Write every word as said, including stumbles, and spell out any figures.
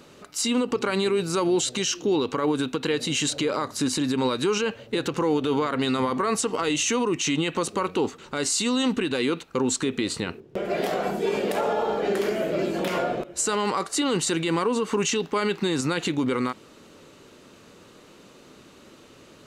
Активно патронирует заволжские школы, проводит патриотические акции среди молодежи. Это проводы в армии новобранцев, а еще вручение паспортов. А силы им придает русская песня. Самым активным Сергей Морозов вручил памятные знаки губернатора.